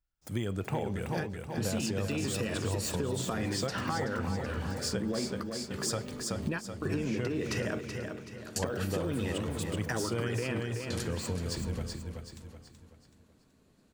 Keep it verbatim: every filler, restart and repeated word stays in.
Vedertagen. The sea, the data tab is filled by an entire white. Now we're in the data tab. Start filling in our grid analysis.